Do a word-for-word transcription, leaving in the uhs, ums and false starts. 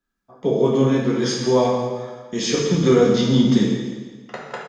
pour redonner de l'espoir et surtout de la dignité.